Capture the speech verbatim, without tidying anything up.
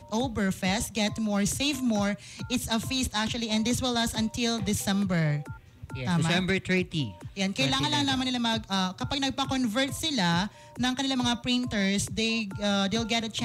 Oktoberfest, Get More, Save More. It's a feast actually, and this will last until December. Yes, December thirtieth. Yan, kailangan lang naman nila mag, uh, kapag nagpa-convert sila ng kanilang mga printers, they, uh, they'll get a chance